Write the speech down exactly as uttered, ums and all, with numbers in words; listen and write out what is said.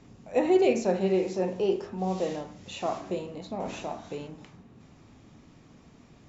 a headache's a headache it's an ache more than a sharp pain it's not a sharp pain